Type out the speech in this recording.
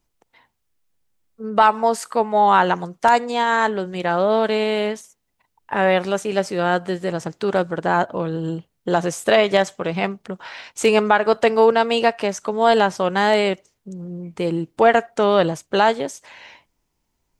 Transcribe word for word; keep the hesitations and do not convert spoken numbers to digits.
Vamos como a la montaña, a los miradores, a ver así la ciudad desde las alturas, ¿verdad? O el- las estrellas, por ejemplo. Sin embargo, tengo una amiga que es como de la zona de, mm, del puerto, de las playas,